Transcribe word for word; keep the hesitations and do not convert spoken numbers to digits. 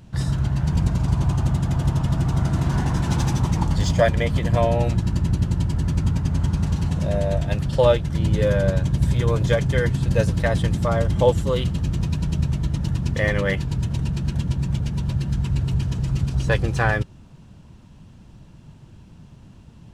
Just trying to make it home. Uh, unplug the uh, fuel injector so it doesn't catch on fire, hopefully. Anyway, second time.